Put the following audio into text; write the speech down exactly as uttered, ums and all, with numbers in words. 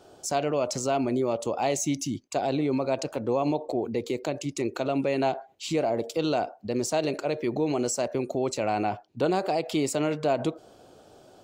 sadarwa ta zamani wato I C T ta Aliyu Magatakardawa Makko da ke kan titin Kalambaina shiyar Arkilla da misalin karfe goma na safen kowace rana. Don haka ake sanar da duk